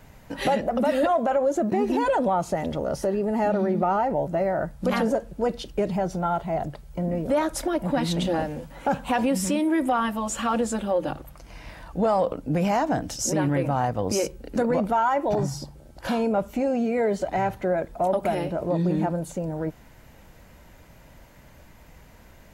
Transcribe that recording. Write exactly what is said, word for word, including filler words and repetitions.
But, but no, but it was a big hit in Los Angeles. It even had a revival there, which is a, which it has not had in New York. That's my question. Have you seen revivals? How does it hold up? Well, we haven't seen Nothing. revivals. Yeah, the well, revivals came a few years after it opened. Okay. Well, mm-hmm. we haven't seen a revival.